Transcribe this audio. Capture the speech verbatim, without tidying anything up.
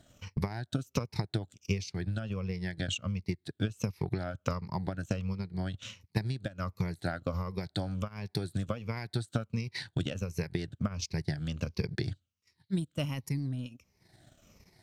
változtathatok, és hogy nagyon lényeges, amit itt összefoglaltam abban az egy mondatban, hogy te miben akarsz, drága hallgatom, változni, vagy változtatni, hogy ez az ebéd más legyen, mint a többi. Mit tehetünk még?